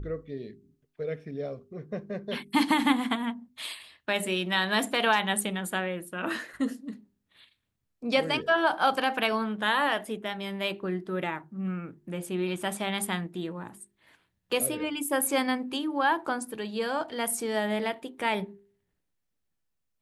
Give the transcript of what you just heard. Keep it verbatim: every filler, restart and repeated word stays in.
creo que fuera exiliado. Pues sí, no, no es peruano si no sabe eso. Yo Muy tengo bien. otra pregunta, así también de cultura, mm, de civilizaciones antiguas. ¿Qué A ver, civilización antigua construyó la ciudadela Tikal?